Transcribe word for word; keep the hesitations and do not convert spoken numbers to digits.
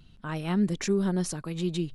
I am the true Hanasakwa Gigi.